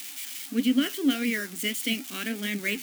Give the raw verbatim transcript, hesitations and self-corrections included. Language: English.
Would you love to lower your existing auto loan rates